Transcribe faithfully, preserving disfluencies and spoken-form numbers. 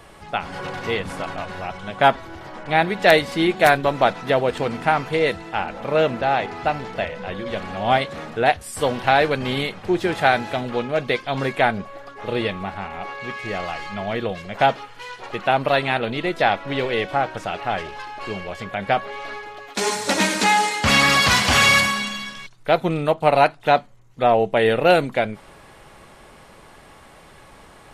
ต่างประเทศสหรัฐนะครับงานวิจัยชี้การบำบัดเยาวชนข้ามเพศอาจเริ่มได้ตั้งแต่อายุยังน้อยและส่งท้ายวันนี้ผู้เชี่ยวชาญกังวลว่าเด็กอเมริกันเรียนมหาวิทยาลัยน้อยลงนะครับติดตามรายงานเหล่านี้ได้จาก วี โอ เอ ภาคภาษาไทยกรุงวอชิงตันครับครับคุณนพรัตน์ครับเราไปเริ่มกัน